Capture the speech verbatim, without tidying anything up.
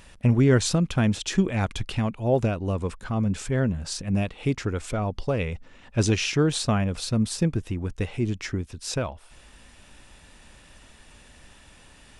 And we are sometimes too apt to count all that love of common fairness and that hatred of foul play as a sure sign of some sympathy with the hated truth itself.